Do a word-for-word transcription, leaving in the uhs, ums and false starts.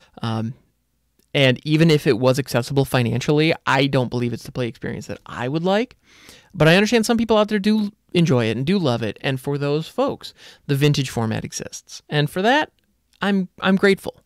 Um, and even if it was accessible financially, I don't believe it's the play experience that I would like. But I understand some people out there do enjoy it and do love it. And for those folks, the vintage format exists. And for that, I'm I'm grateful.